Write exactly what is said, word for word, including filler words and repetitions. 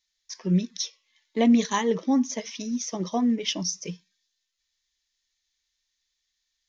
Comique, l'amiral gronde sa fille sans grande méchanceté.